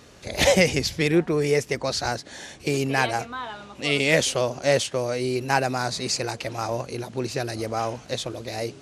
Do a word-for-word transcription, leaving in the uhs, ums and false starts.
espíritu y este cosas y nada. Y eso, esto y nada más, y se la ha quemado y la policía la ha llevado, eso es lo que hay.